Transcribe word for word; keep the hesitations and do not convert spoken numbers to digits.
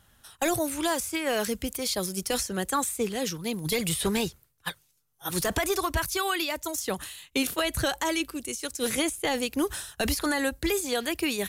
Alors on vous l'a assez euh, répété, chers auditeurs, ce matin, c'est la journée mondiale du sommeil. Alors, on vous a pas dit de repartir au lit, attention. Il faut être à l'écoute et surtout rester avec nous, euh, puisqu'on a le plaisir d'accueillir